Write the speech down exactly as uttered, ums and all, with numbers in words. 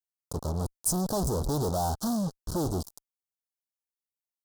とか、まあ、追加数が増えれば、増えて